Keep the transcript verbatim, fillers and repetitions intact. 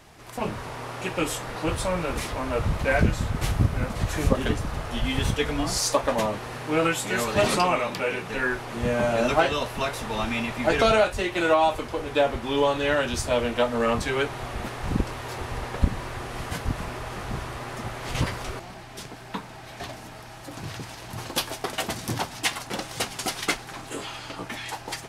Get those clips on the on the badges. Yeah. Did, did you just stick them on? Stuck them on. Well, there's there's you know, clips on them, but it, they're yeah. They look I, a little flexible. I mean, if you. I thought about taking it off and putting a dab of glue on there. I just haven't gotten around to it.